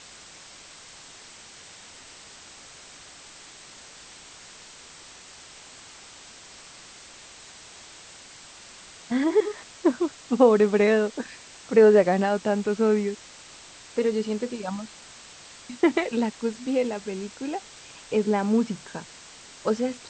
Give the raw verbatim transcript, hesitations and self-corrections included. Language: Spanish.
Pobre Fredo. Fredo se ha ganado tantos odios. Pero yo siento que, digamos, la cúspide de la película es la música. O sea, es